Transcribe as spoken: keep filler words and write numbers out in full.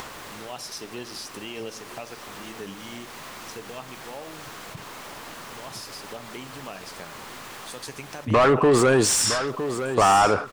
Nossa, você vê as estrelas, você faz a comida ali, você dorme igual... Nossa, você dorme bem demais, cara. Só que você tem que estar bem... Dorme com os anjos. Dorme com os anjos. Claro.